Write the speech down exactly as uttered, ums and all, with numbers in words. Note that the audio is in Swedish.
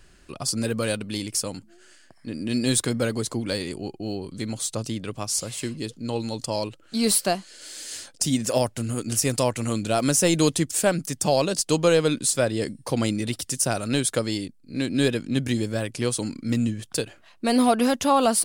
alltså när det började bli liksom nu, nu ska vi börja gå i skola och, och vi måste ha tider att passa tjugo noll noll-tal. Just det. Tidigt artonhundra, sent artonhundra, men säg då typ femtiotalet, då börjar väl Sverige komma in i riktigt så här, nu ska vi nu nu är det nu bryr vi verkligen oss om minuter. Men har du hört talas